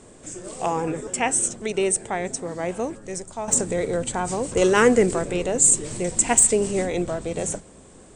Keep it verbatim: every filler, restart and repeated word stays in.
on test three days prior to arrival. There's a cost of their air travel. They land in Barbados. They're testing here in Barbados.